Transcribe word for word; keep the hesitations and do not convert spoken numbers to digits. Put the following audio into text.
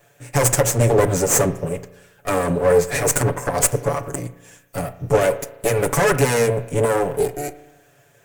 has touched legal edges at some point, um, or has, has come across the property. Uh, but in the card game, you know, it, it,